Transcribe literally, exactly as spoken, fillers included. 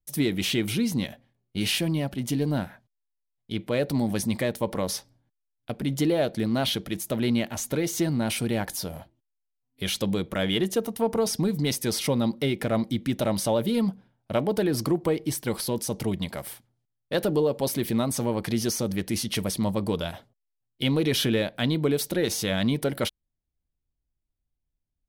вещей в жизни еще не определена. И поэтому возникает вопрос, определяют ли наши представления о стрессе нашу реакцию? И чтобы проверить этот вопрос, мы вместе с Шоном Эйкером и Питером Соловеем работали с группой из трехсот сотрудников. Это было после финансового кризиса две тысячи восьмого года. И мы решили, они были в стрессе, они только